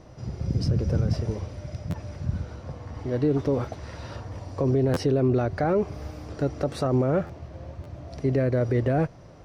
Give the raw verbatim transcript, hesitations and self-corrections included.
bisa kita lihat sini. Jadi untuk kombinasi lem belakang tetap sama, tidak ada beda.